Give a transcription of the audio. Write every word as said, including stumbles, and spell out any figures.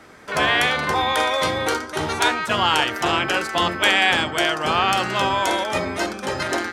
Playing home until I find a spot where we're alone.